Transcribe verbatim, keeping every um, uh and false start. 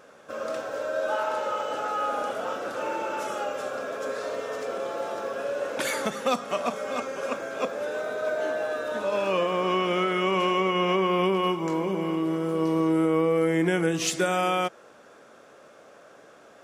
نوشتم